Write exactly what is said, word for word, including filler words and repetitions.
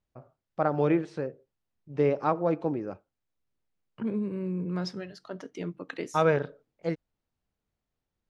para morirse de agua y comida? Mm, Más o menos, ¿cuánto tiempo crees? A ver, el